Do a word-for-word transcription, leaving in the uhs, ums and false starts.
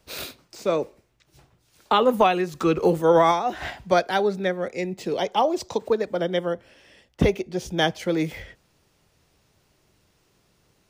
So olive oil is good overall, but I was never into, I always cook with it, but I never take it just naturally